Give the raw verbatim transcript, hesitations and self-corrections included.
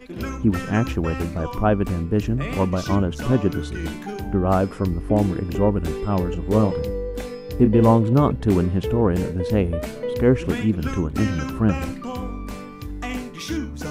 He was actuated by private ambition or by honest prejudices, derived from the former exorbitant powers of royalty. It belongs not to an historian of this age, scarcely even to an intimate friend.